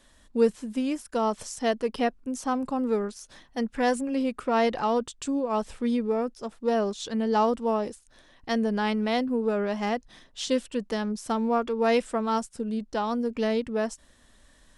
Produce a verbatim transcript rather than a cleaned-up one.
With these Goths had the captain some converse, and presently he cried out two or three words of Welsh in a loud voice, and the nine men who were ahead shifted them somewhat away from us to lead down the glade west.